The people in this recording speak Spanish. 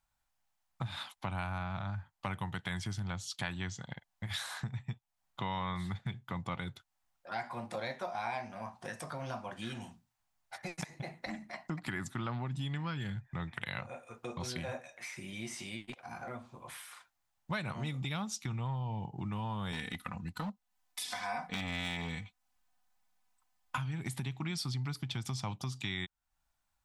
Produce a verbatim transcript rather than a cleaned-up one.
para, para competencias en las calles eh, con, con Toretto. Ah, con Toretto, ah, no, te toca un Lamborghini. ¿Tú crees que un Lamborghini vaya? No creo. Uh, uh, ¿O uh, sí? uh, sí, sí, claro. Uf. Bueno, mi- No. digamos que uno, uno eh, económico. Ajá. Eh, a ver, estaría curioso. Siempre he escuchado estos autos que